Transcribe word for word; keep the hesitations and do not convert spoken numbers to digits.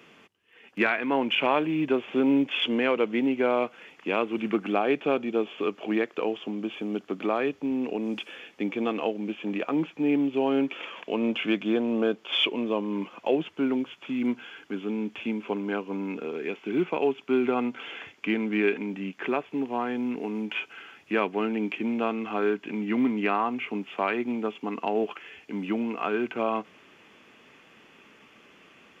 Ja, Emma und Charlie, das sind mehr oder weniger ja so die Begleiter, die das äh, Projekt auch so ein bisschen mit begleiten und den Kindern auch ein bisschen die Angst nehmen sollen. Und wir gehen mit unserem Ausbildungsteam, wir sind ein Team von mehreren äh, Erste-Hilfe-Ausbildern, gehen wir in die Klassen rein und ja, wollen den Kindern halt in jungen Jahren schon zeigen, dass man auch im jungen Alter